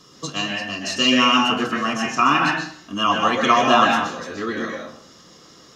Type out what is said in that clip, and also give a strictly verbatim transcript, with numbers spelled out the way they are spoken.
and, and staying on for different lengths of time, and then I'll break it all down for you. So here we go.